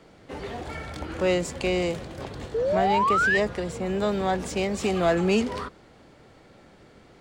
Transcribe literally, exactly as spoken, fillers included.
Pues que más bien que siga creciendo, no al cien, sino al mil.